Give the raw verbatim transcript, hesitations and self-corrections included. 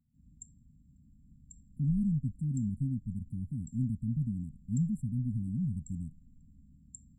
குமாரன் பெற்றோரை மகிழ்விப்பதற்காக இந்த தம்பதியினர் இந்த சடங்குகளையும் நடத்தினர்.